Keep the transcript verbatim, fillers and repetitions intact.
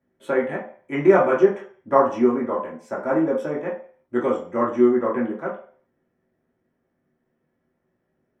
site है India budget dot G O V dot in, सरकारी website है, because dot G O V dot in लिखा